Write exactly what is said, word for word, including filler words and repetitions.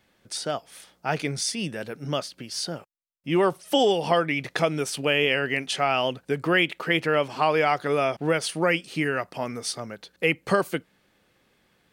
itself. I can see that it must be so. You are foolhardy to come this way, arrogant child. The great crater of Haleakala rests right here upon the summit. A perfect